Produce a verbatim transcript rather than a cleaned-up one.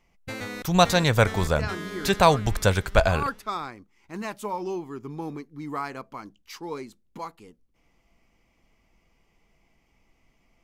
Tłumaczenie Werkuzen. Czytał bukcerzyk kropka p l.